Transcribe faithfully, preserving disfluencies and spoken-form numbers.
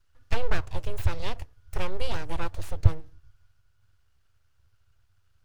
Hainbat ekintzaileek tranbia geratu zuten.